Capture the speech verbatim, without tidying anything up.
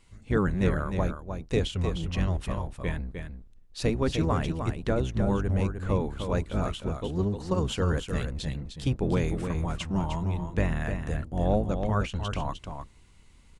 here and there, like like this among the gentlefolk, and say what you like. It does more to make coves like us look a little closer at things and keep away from what's wrong and bad than all the parsons talk.